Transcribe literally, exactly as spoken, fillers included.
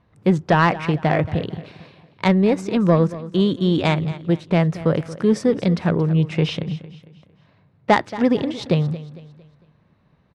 is dietary therapy, and this involves E E N, which stands for Exclusive Enteral Nutrition. That's really interesting.